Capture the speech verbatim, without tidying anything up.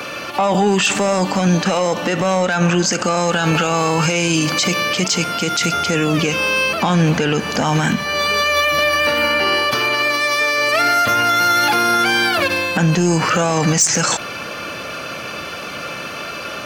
آغوش وا کن تا ببارم روزگارم را، هی چکه چکه چکه روی آن دل و دامن. اندوه را مثل